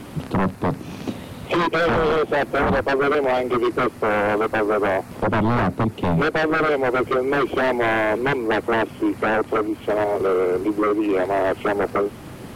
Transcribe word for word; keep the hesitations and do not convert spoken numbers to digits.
Troppo. Sì, esatto, ne parleremo anche di questo, ne parlerò. Ne parlerà perché? Ne parleremo perché noi siamo non la classica o tradizionale libreria, ma siamo